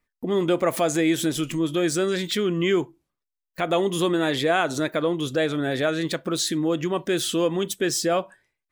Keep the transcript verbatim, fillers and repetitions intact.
Como não deu para fazer isso nesses últimos dois anos, a gente uniu cada um dos homenageados, né? Cada um dos dez homenageados, a gente aproximou de uma pessoa muito especial